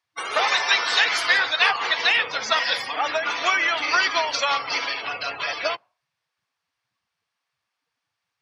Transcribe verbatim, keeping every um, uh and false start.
Probably think Shakespeare's an African dance or something. I think William Regal's up.